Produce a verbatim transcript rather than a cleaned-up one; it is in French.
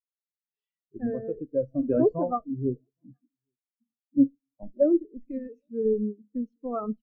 Et euh, moi, ça, c'était assez intéressant. Non, oui. Donc, ce que je, c'est aussi pour un petit